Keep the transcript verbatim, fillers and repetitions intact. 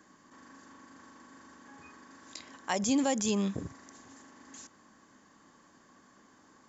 один в один